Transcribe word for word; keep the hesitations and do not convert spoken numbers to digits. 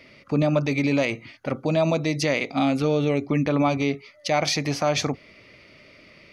पुण्यामध्ये गेलेला आहे. तर पुण्यामध्ये जे आहे जवळजवळ क्विंटल मागे चारशे ते सहाशे रुपये